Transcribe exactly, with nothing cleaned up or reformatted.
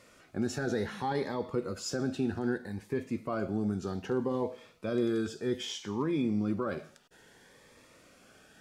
And this has a high output of one thousand seven hundred fifty-five lumens on turbo. That is extremely bright.